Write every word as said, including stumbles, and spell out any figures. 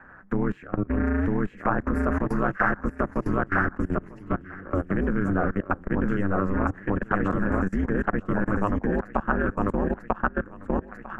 durch und, und durch. Ich war halt kurz davor zu sagen, halt kurz davor zu sagen, halt kurz davor zu sagen, äh, Gewinne da irgendwie abmontieren oder sowas. Und jetzt habe ich die halt versiegelt, habe ich die halt versiegelt, behandelt, behandelt, behandelt und so.